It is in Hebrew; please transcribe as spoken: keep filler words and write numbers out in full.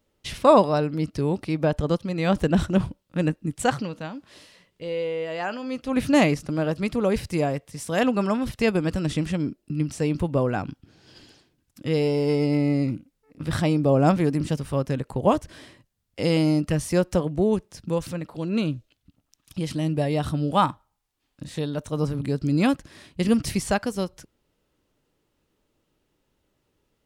שפור על מיטו, כי בהטרדות מיניות אנחנו ניצחנו אותם, היה לנו מיטו לפני, זאת אומרת, מיטו לא הפתיע את ישראל, הוא גם לא מפתיע באמת אנשים שנמצאים פה בעולם. וחיים בעולם, ויודעים שהתופעות האלה קורות. תעשיות תרבות באופן עקרוני, יש להן בעיה חמורה של הטרדות ופגיעות מיניות. יש גם תפיסה כזאת,